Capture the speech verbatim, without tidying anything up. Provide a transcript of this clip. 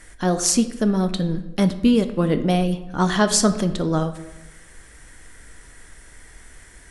I'll seek the mountain, and be it what it may, I'll have something to love.